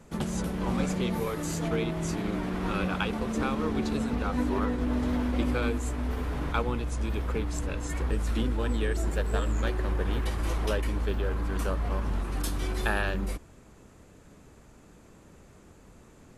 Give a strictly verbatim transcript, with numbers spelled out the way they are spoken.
on my skateboard straight to uh, the Eiffel Tower, which isn't that far, because I wanted to do the crepes test. It's been one year since I founded my company, lighting video editor dot com, and